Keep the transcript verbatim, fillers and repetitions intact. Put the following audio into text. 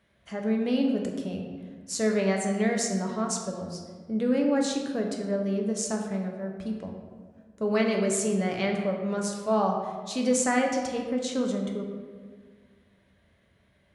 had remained with the king, serving as a nurse in the hospitals and doing what she could to relieve the suffering of her people. But when it was seen that Antwerp must fall, she decided to take her children to